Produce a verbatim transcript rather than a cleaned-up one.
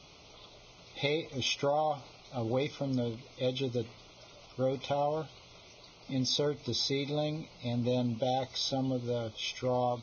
hay, straw away from the edge of the row tower. Insert the seedling and then back some of the straw